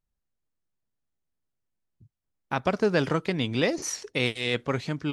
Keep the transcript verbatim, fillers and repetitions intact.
Aparte del rock en inglés, eh, por ejemplo,